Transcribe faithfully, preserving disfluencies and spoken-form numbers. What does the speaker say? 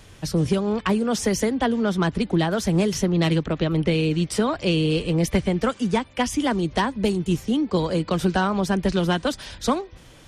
Asunción, hay unos sesenta alumnos matriculados en el seminario propiamente dicho, eh, en este centro, y ya casi la mitad, veinticinco, eh, consultábamos antes los datos, son